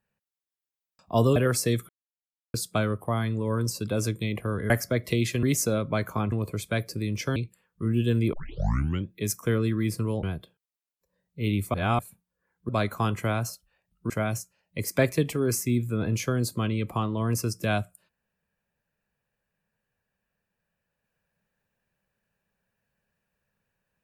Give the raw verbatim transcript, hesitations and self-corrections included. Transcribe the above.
Although better safeguards by requiring Lawrence to designate her expectation Risa by contract with respect to the insurance rooted in the agreement is clearly reasonable. eighty-five. By contrast, contrast, expected to receive the insurance money upon Lawrence's death.